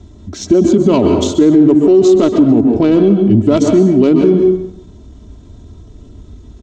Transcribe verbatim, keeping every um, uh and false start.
Extensive knowledge spanning the full spectrum of planning, investing, lending,